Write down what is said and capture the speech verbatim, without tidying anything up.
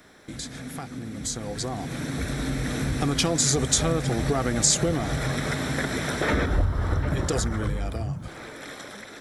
fattening themselves up, and the chances of a turtle grabbing a swimmer, it doesn't really add up.